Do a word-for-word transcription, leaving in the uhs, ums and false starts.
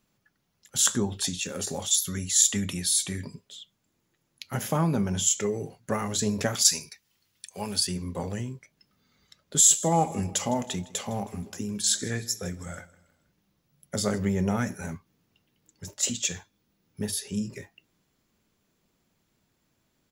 A school teacher has lost three studious students. I found them in a store, browsing, gassing. One is even bullying. The Spartan tarty tartan themed skirts they wear, as I reunite them with teacher Miss Heger.